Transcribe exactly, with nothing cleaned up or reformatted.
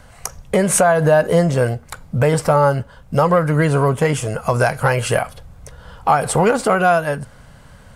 inside that engine based on number of degrees of rotation of that crankshaft. All right, so we're going to start out at